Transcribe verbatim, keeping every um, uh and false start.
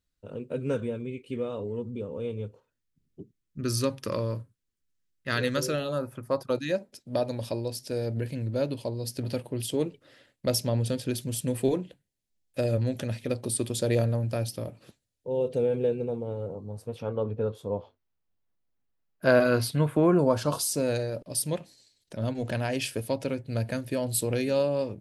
اجنبي، امريكي بقى او اوروبي او ايا يكن. بالظبط اه. يعني يعني مثلا انا في الفتره ديت بعد ما خلصت بريكنج باد وخلصت بيتر كول سول، بسمع مسلسل اسمه سنو فول. آه ممكن احكي لك قصته سريعا لو انت عايز تعرف. اه تمام، لان انا ما ما سمعتش عنه قبل كده بصراحه. آه سنو فول هو شخص آه اسمر، تمام، وكان عايش في فتره ما كان في عنصريه